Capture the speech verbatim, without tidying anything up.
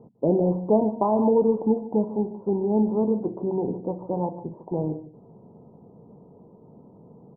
Wenn der Standby-Modus nicht mehr funktionieren würde, bekäme ich das relativ schnell.